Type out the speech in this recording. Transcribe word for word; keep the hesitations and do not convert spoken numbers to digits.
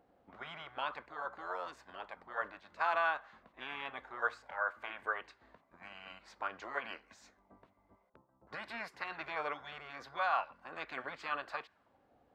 Weedy Montipura corals, Montipura digitata, and of course our favorite, the Spongioides. Digis tend to get a little weedy as well, and they can reach out and touch